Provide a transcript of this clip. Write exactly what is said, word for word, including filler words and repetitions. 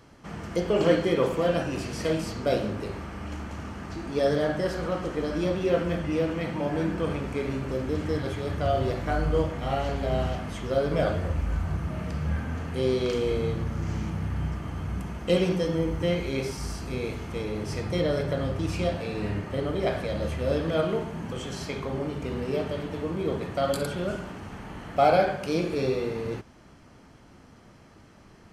Esto, reitero, fue a las dieciséis veinte. Y adelanté hace rato que era día viernes, viernes, momentos en que el intendente de la ciudad estaba viajando a la ciudad de Merlo. Eh, el intendente es, este, se entera de esta noticia en pleno viaje a la ciudad de Merlo, entonces se comunica inmediatamente conmigo que estaba en la ciudad para que... Eh,